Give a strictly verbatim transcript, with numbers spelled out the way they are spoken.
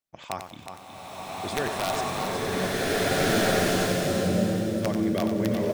hockey. It was very fascinating. Talking about wing